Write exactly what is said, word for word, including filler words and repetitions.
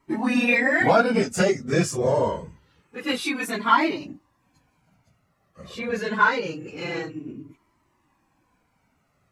Weird. Why did it take this long? Because she was in hiding. Oh. She was in hiding, and